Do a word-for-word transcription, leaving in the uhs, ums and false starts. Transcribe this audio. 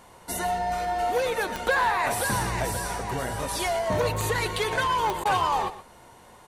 We the best! Hey, hey, yeah. We taking over!